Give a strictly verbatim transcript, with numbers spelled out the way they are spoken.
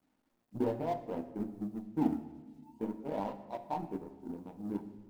Ihr Werkzeug finden Sie zu, denn er erkannte das Dilemma nicht.